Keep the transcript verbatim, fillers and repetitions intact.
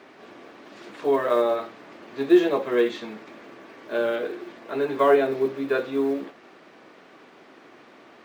for a division operation, uh, an invariant would be that you